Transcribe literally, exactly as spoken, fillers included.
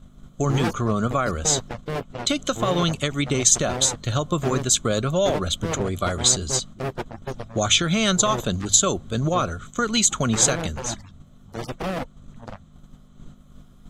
or new coronavirus. Take the following everyday steps to help avoid the spread of all respiratory viruses. Wash your hands often with soap and water for at least twenty seconds.